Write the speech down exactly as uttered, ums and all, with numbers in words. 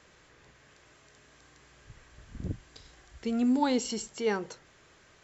ты не мой ассистент